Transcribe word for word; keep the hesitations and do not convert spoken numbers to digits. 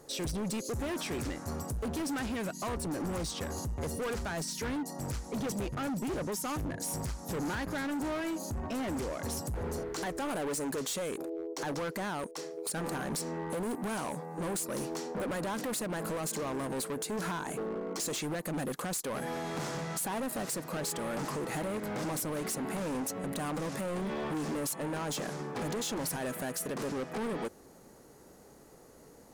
Nature's new Deep Repair Treatment. It gives my hair the ultimate moisture. It fortifies strength. It gives me unbeatable softness for my crown and glory and yours. I thought I was in good shape. I work out, sometimes, and eat well, mostly. But my doctor said my cholesterol levels were too high, so she recommended Crestor. Side effects of Crestor include headache, muscle aches and pains, abdominal pain, weakness, and nausea. Additional side effects that have been reported with